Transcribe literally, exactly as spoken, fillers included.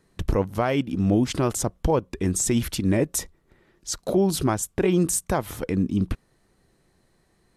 To provide emotional support and safety net, schools must train staff and implement